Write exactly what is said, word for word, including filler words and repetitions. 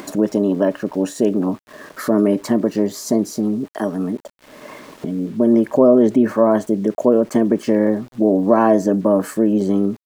with an electrical signal from a temperature sensing element. And when the coil is defrosted, the coil temperature will rise above freezing